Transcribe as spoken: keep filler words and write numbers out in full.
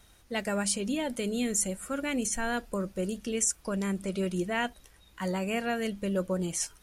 La caballería ateniense fue organizada por Pericles con anterioridad a la Guerra del Peloponeso.